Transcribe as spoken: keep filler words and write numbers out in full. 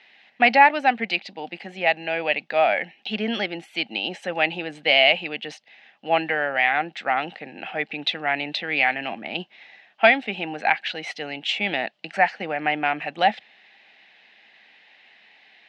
My dad was unpredictable because he had nowhere to go. He didn't live in Sydney, so when he was there, he would just wander around drunk and hoping to run into Rhiannon or me. Home for him was actually still in Tumut, exactly where my mum had left.